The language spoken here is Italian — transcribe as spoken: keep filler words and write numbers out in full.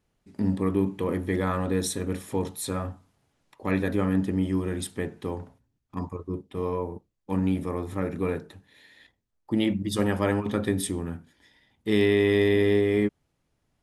un prodotto è vegano deve essere per forza qualitativamente migliore rispetto a un prodotto onnivoro, fra virgolette. Quindi bisogna fare molta attenzione. E